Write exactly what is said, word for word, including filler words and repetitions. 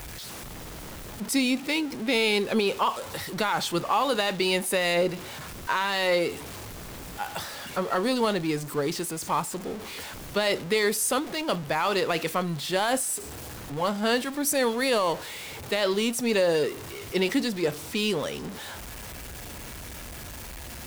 Do you think then, I mean, all, gosh, with all of that being said, I, I really want to be as gracious as possible, but there's something about it, like if I'm just one hundred percent real, that leads me to, and it could just be a feeling,